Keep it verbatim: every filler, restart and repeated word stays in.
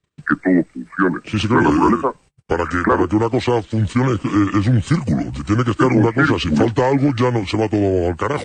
que todo funcione. Sí, sí, claro. La naturaleza... Para que, claro. para que una cosa funcione es, es un círculo, tiene que estar una cosa, si falta algo ya no se va todo al carajo.